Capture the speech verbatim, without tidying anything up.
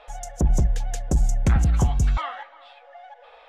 That's called courage.